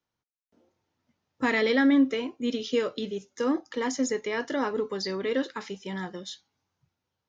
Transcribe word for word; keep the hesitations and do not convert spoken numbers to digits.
Paralelamente, dirigió y dictó clases de teatro a grupos de obreros aficionados.